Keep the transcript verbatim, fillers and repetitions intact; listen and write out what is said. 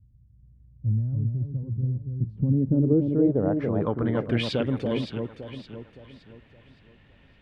And now as they celebrate its twentieth anniversary, they're actually opening up their seventh location.